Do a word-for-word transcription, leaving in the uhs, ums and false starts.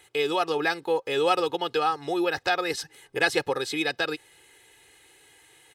Eduardo Blanco. Eduardo, ¿cómo te va? Muy buenas tardes. Gracias por recibir a Tarde.